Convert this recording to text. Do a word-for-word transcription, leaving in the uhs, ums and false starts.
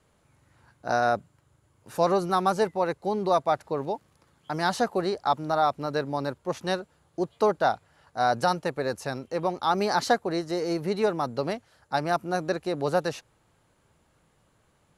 ফরজ নামাজের পরে কোন দোয়া পাঠ করব। আমি আশা করি আপনারা আপনাদের মনের প্রশ্নের উত্তরটা জানতে পেরেছেন এবং আমি আশা করি যে এই ভিডিওর মাধ্যমে আমি আপনাদেরকে বোঝাতে